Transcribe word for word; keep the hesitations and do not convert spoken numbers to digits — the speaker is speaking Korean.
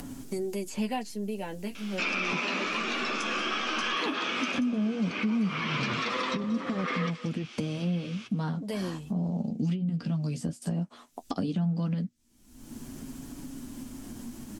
근데 제가 준비가 안 되는 것 근데 그 모니터 같은 거 고를 때 막 네. 어, 우리는 그런 거 있었어요. 어, 이런 거는